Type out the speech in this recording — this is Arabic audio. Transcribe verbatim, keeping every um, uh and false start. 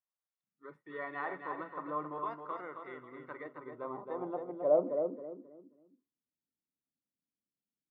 بس يعني عارف والله، طب لو الموضوع اتكرر تاني وأنت رجعت بالزمن هتعمل نفس الكلام؟